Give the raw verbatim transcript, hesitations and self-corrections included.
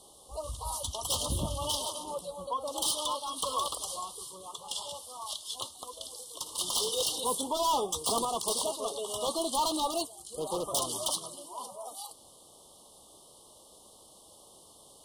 हमारा फोटो खा रहा है।